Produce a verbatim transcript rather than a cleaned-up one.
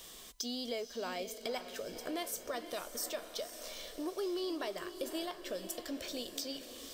delocalized electrons, and they're spread throughout the structure. And what we mean by that is the electrons are completely